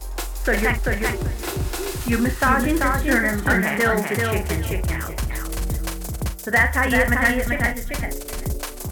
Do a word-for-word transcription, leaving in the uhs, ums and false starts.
So you're, so you're, you're massaging the sternum until the chicken chicken out. So that's how you hypnotize the chicken.